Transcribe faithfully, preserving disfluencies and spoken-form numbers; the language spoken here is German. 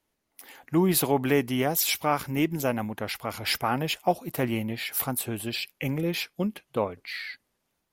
Luis Robles Diaz sprach neben seiner Muttersprache Spanisch auch Italienisch, Französisch, Englisch und Deutsch.